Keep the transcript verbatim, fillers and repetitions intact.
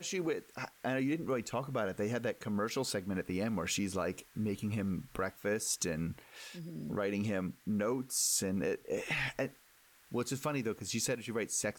Especially with, and you didn't really talk about it. They had that commercial segment at the end where she's like making him breakfast and mm-hmm. writing him notes, and it. it, it well, it's just funny though because she said she writes sex